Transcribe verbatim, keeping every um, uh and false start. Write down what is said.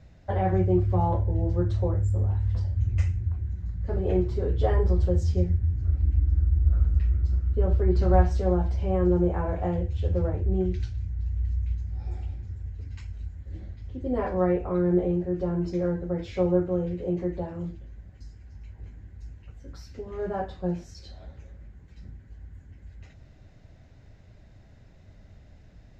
Let everything fall over towards the left. Coming into a gentle twist here. Feel free to rest your left hand on the outer edge of the right knee. Keeping that right arm anchored down to your, the right shoulder blade anchored down. Let's explore that twist.